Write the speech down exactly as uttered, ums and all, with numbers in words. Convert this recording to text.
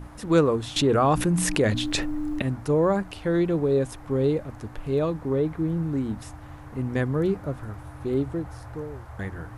Willow she had often sketched, and Dora carried away a spray of the pale gray-green leaves in memory of her favorite story writer.